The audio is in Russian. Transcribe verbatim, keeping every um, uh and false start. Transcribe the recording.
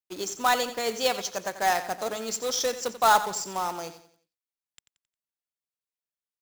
Есть маленькая девочка такая, которая не слушается папу с мамой.